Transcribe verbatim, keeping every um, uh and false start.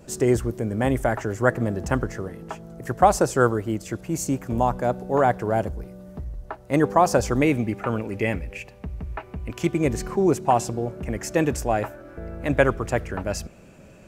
stays within the manufacturer's recommended temperature range. If your processor overheats, your P C can lock up or act erratically, and your processor may even be permanently damaged. And keeping it as cool as possible can extend its life and better protect your investment.